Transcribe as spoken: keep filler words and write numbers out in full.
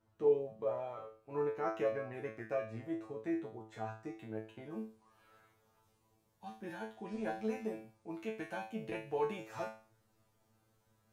तो उन्होंने कहा कि अगर मेरे पिता जीवित होते तो वो चाहते कि मैं खेलूं। और विराट कोहली अगले दिन उनके पिता की डेड बॉडी घर